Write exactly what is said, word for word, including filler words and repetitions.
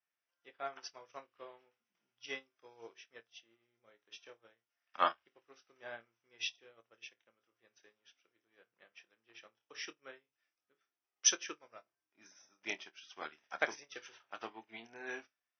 Jechałem z małżonką dzień po śmierci mojej teściowej A. i po prostu miałem w mieście o dwadzieścia kilometrów więcej niż przewiduję. Miałem siedemdziesiąt. Po siódmej, przed siódmą rano. I zdjęcie przysłali. A tak, to, zdjęcie przysłali. A to był gminny